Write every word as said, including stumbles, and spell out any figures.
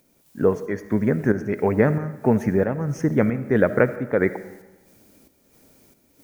Los estudiantes de Oyama consideraban seriamente la práctica de